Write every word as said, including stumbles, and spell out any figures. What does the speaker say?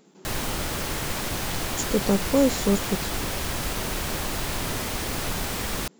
что такое серфить